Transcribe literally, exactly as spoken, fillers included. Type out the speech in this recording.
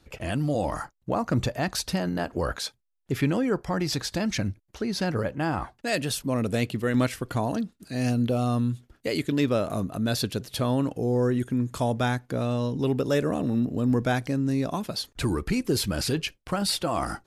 and more. Welcome to X ten Networks. If you know your party's extension, please enter it now. Yeah, I just wanted to thank you very much for calling. And um, yeah, you can leave a, a message at the tone, or you can call back a little bit later on when, when we're back in the office. To repeat this message, press star.